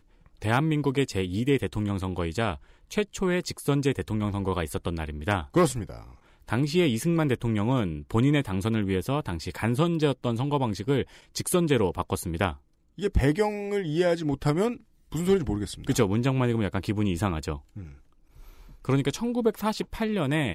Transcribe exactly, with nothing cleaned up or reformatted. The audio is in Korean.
대한민국의 제이 대 대통령 선거이자 최초의 직선제 대통령 선거가 있었던 날입니다. 그렇습니다. 당시에 이승만 대통령은 본인의 당선을 위해서 당시 간선제였던 선거 방식을 직선제로 바꿨습니다. 이게 배경을 이해하지 못하면 무슨 소리인지 모르겠습니다. 그렇죠. 문장만 읽으면 약간 기분이 이상하죠. 음. 그러니까 천구백사십팔 년에